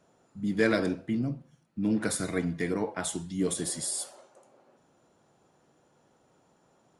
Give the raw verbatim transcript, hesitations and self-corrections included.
Videla del Pino nunca se reintegró a su diócesis.